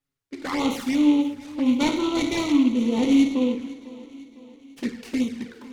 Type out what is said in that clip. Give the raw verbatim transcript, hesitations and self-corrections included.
Because you will never again be able to keep